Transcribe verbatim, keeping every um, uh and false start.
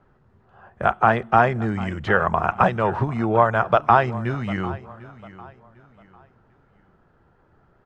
I, I knew you, Jeremiah. I know who you are now, but I knew you